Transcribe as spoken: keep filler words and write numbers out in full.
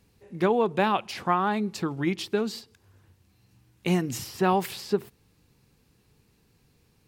go about trying to reach those in self-sufficient